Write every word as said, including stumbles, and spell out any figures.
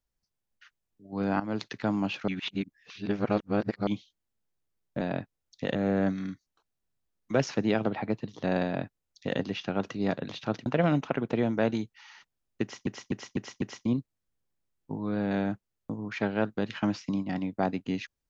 وعملت كام مشروع في الليفرات بقى. آه، آم، بس فدي اغلب الحاجات اللي اللي اشتغلت فيها اللي اشتغلت فيها تقريبا. انا متخرج تقريبا بقالي ست ست ست ست ست سنين و... وشغال بقالي خمس سنين يعني بعد الجيش.